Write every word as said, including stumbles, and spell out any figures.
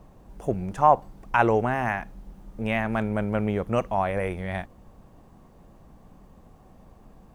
ผมชอบอโรมาเงี้ยมันมันมันมีแบบโน้ตออยอะไรอย่างเงี้ย